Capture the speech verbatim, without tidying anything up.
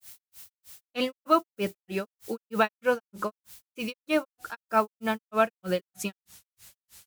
El nuevo propietario, Unibail Rodamco, decidió llevar a cabo una nueva remodelación.